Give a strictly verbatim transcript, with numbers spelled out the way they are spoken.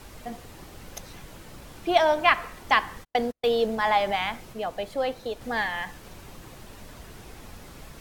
พี่เอิร์กอยากจัดเป็นธีมอะไรไหมเดี๋ยวไปช่วยคิดมา